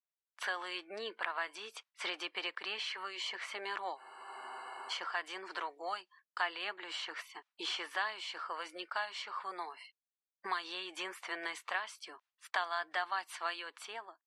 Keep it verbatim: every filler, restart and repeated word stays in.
целые дни проводить среди перекрещивающихся миров, один в другой, колеблющихся, исчезающих и возникающих вновь. Моей единственной страстью стало отдавать свое тело